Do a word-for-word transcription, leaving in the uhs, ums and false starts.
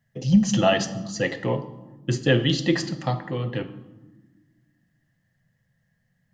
Der Dienstleistungssektor ist der wichtigste Faktor der